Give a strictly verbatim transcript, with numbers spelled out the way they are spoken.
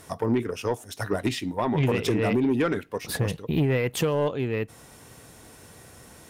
va por Microsoft, está clarísimo, vamos, por ochenta mil millones, por supuesto. Sí, y de hecho, y de